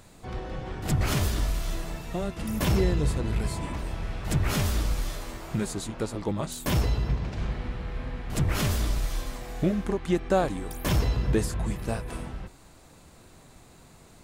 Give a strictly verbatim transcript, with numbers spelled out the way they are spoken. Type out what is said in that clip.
Aquí tienes el recibo. ¿Necesitas algo más? Un propietario descuidado.